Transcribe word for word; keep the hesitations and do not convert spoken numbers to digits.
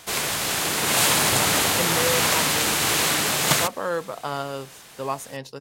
in the suburb of the Los Angeles